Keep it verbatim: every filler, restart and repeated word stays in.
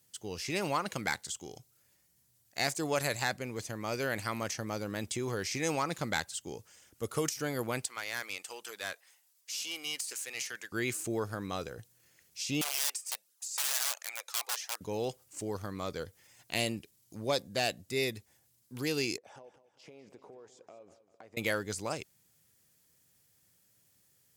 school. She didn't want to come back to school. After what had happened with her mother and how much her mother meant to her, she didn't want to come back to school. But Coach Stringer went to Miami and told her that she needs to finish her degree for her mother. She needs to set out and accomplish her goal for her mother. And what that did really helped change the course of, I think, Erica's life.